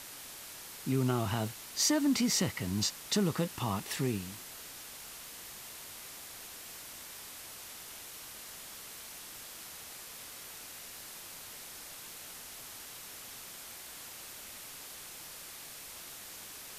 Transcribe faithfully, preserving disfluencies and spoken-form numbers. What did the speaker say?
You now have seventy seconds to look at part three.